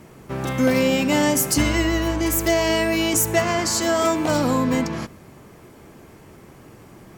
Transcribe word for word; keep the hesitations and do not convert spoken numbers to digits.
Bring us to this very special moment.